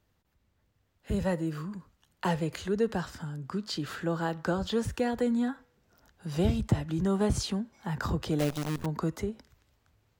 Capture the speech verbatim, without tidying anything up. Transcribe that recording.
Évadez-vous avec l'eau de parfum Gucci Flora Gorgeous Gardenia. Véritable innovation à croquer la vie du bon côté.